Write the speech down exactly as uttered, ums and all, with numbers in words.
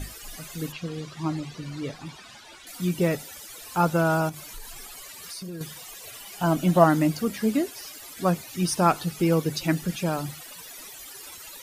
like literally a time of the year. You get other sort of um, environmental triggers, like you start to feel the temperature